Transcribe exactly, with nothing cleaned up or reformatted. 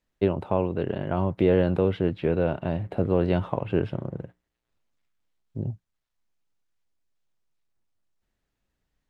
这种套路的人，然后别人都是觉得，哎，他做了件好事什么的。嗯。